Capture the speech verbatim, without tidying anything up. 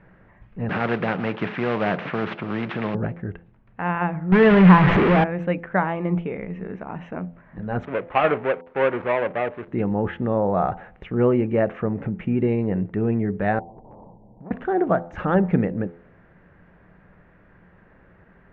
And how did that make you feel, that first regional record? Uh, really happy. I was like crying in tears. It was awesome. And that's what part of what sport is all about, just the emotional uh, thrill you get from competing and doing your best. What kind of a time commitment